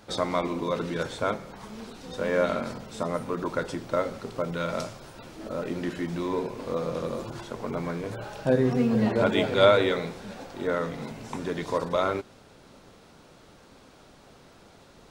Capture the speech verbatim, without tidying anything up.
Sama luar biasa, saya sangat berduka cita kepada uh, individu uh, siapa namanya Haringga yang yang menjadi korban.